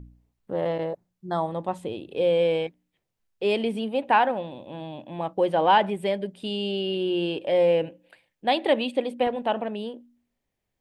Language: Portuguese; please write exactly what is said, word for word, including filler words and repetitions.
Não, não passei. É, eles inventaram um- um- uma coisa lá dizendo que é, na entrevista eles perguntaram pra mim.